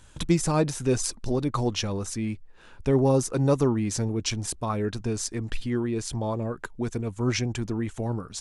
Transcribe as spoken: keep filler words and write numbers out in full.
Besides this political jealousy, there was another reason which inspired this imperious monarch with an aversion to the reformers.